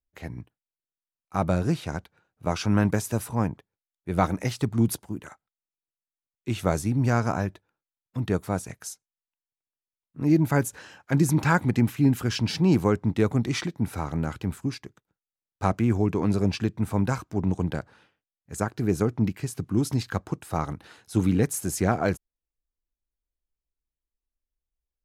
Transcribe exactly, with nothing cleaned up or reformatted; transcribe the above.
kennen. Aber Richard war schon mein bester Freund. Wir waren echte Blutsbrüder. Ich war sieben Jahre alt und Dirk war sechs. Jedenfalls an diesem Tag mit dem vielen frischen Schnee wollten Dirk und ich Schlitten fahren nach dem Frühstück. Papi holte unseren Schlitten vom Dachboden runter. Er sagte, wir sollten die Kiste bloß nicht kaputt fahren, so wie letztes Jahr, als